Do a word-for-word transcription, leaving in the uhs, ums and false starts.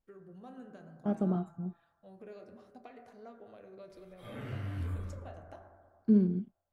별로 못 맞는다는 맞아, 거야. 맞아. 어, 그래가지고 막 나 빨리 달라고 막 이래가지고 내가 막 엄청 맞았다? 응.